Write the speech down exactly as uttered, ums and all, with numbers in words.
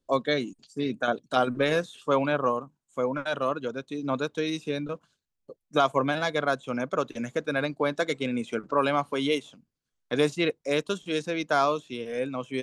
Ok, sí, tal, tal vez fue un error, fue un error. Yo te estoy, no te estoy diciendo la forma en la que reaccioné, pero tienes que tener en cuenta que quien inició el problema fue Jason. Es decir, esto se hubiese evitado si él no se